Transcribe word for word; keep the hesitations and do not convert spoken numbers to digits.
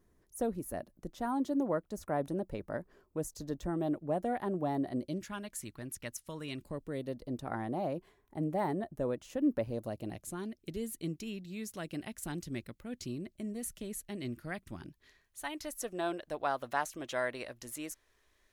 So, he said, the challenge in the work described in the paper was to determine whether and when an intronic sequence gets fully incorporated into R N A, and then, though it shouldn't behave like an exon, it is indeed used like an exon to make a protein, in this case an incorrect one. Scientists have known that while the vast majority of disease